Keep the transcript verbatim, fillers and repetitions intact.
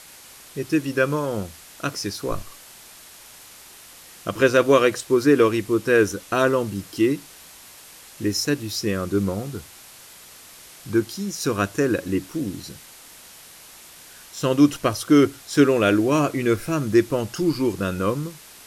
est évidemment accessoire. Après avoir exposé leur hypothèse alambiquée, les Sadducéens demandent « De qui sera-t-elle l'épouse ?» Sans doute parce que, selon la loi, une femme dépend toujours d'un homme,